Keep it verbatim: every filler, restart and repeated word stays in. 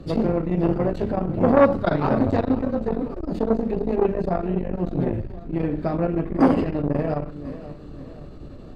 मतलब बड़े अच्छे काम किए, बहुत आपके चैनल के अंदर देखो माशाल्लाह से कितनी अवेयरनेस आ रही है उसमें। ये कामरान नकवी चैनल है, आप